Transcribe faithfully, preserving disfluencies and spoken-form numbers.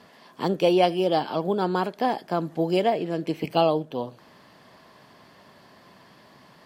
en què hi haguera alguna marca que en poguera identificar l'autor.